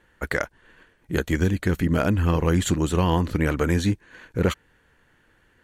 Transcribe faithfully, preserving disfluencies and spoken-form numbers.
يأتي ذلك فيما أنهى رئيس الوزراء أنثوني ألبانيزي